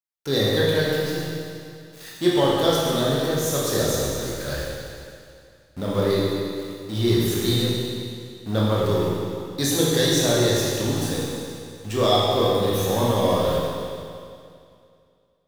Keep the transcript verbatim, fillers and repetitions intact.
तो anchor try कीजिए। ये पॉडकास्ट बनाने का सबसे आसान तरीका है। नंबर एक, ये फ्री है। नंबर दो, इसमें कई सारे ऐसे टूल्स हैं जो आपको अपने फ़ोन और